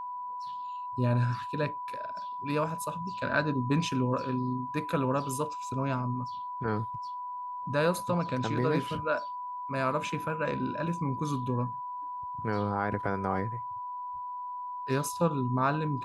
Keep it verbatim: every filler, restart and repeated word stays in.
يعني هحكي لك. ليا واحد صاحبي كان قاعد البنش اللي ورا الدكه اللي وراه بالظبط في ثانويه عامه. اه. ده يا اسطى ما كانش يقدر كملش. يفرق، ما يعرفش يفرق الالف من كوز الذره. اه، عارف انا النوعية دي. يا اسطى المعلم